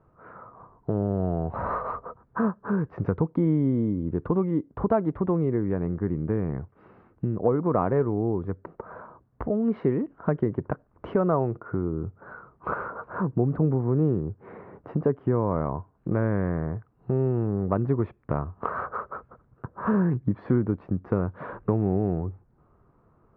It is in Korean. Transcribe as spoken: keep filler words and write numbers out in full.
어, 진짜 토끼, 이제 토독이, 토닥이 토동이를 위한 앵글인데, 음, 얼굴 아래로 이제 퐁실하게 이렇게 딱 튀어나온 그 몸통 부분이 진짜 귀여워요. 네, 음, 만지고 싶다. 입술도 진짜 너무